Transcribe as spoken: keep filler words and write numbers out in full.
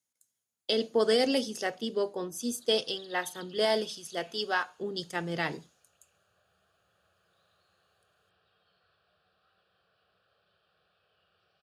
El poder legislativo consiste en la Asamblea Legislativa unicameral.